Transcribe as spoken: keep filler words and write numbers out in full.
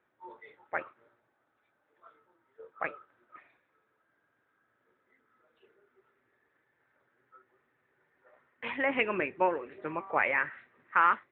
Bye. Bye. Lấy hai個微波爐做乜鬼啊？吓？